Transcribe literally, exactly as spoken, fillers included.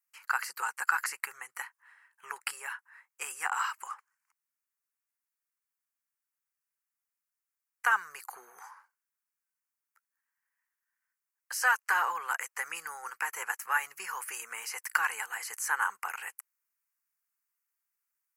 kaksituhattakaksikymmentä. Lukija Eija Ahvo. Tammikuu. Saattaa olla, että minuun pätevät vain vihoviimeiset karjalaiset sananparret.